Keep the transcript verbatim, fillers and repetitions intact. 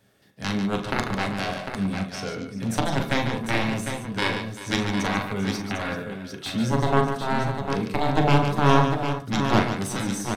And we'll talk about that in the episode. And some of the favorite things that Zoom's offers are the cheese on the month, the bacon on the month. This is